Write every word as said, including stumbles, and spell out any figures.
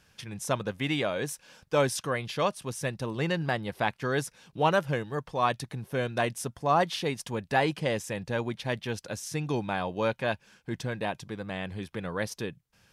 In some of the videos, those screenshots were sent to linen manufacturers, one of whom replied to confirm they'd supplied sheets to a daycare centre which had just a single male worker, who turned out to be the man who's been arrested.